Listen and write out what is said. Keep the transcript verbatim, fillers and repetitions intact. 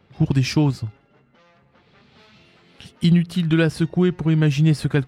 Cours des choses. Inutile de la secouer pour imaginer ce qu'elle